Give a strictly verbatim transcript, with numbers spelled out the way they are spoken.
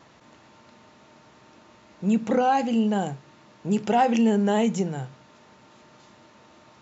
неправильно неправильно найдено